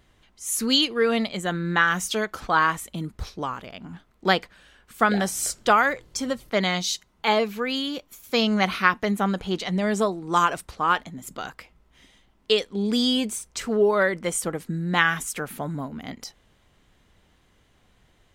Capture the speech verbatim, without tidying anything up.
Sweet Ruin is a master class in plotting. Like, from yes. the start to the finish, everything that happens on the page, and there is a lot of plot in this book, it leads toward this sort of masterful moment.